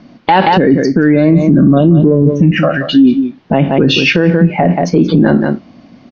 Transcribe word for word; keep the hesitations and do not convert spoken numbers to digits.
After experiencing a mind-blowing central G, life was sure he had taken on them.